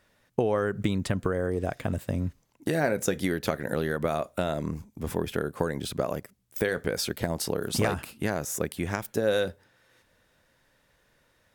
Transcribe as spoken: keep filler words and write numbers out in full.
or being temporary, that kind of thing. Yeah, and it's like you were talking earlier about, um, before we started recording, just about like therapists or counselors. Yeah. Like, yes, like you have to,